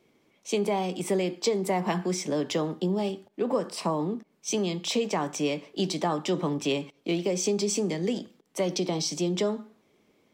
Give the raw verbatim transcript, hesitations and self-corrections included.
现在以色列正在欢呼喜乐中，因为如果从新年吹角节一直到住棚节，有一个先知性的例，在这段时间中